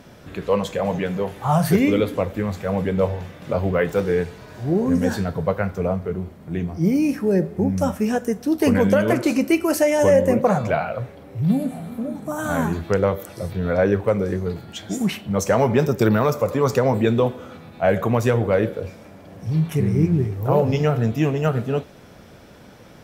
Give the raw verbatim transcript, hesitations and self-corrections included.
Y que todos nos quedamos viendo, ¿Ah, sí? después de los partidos nos quedamos viendo las jugaditas de, de Messi en la Copa Cantolao en Perú, Lima. Hijo de puta, mm. fíjate tú, ¿te con encontraste el, el chiquitico ese allá de temprano? Claro. No, joda. Ahí fue la, la primera vez cuando dijo, nos quedamos viendo, terminamos los partidos, nos quedamos viendo a él cómo hacía jugaditas. Increíble. No, un niño argentino, un niño argentino.